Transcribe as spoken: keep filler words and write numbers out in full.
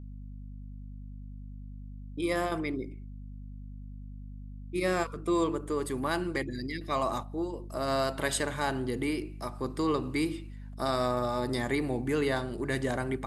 Iya, mini. Iya, betul, betul. Cuman bedanya kalau aku eh, treasure hunt. Jadi aku tuh lebih eh, nyari mobil yang udah jarang dipakai.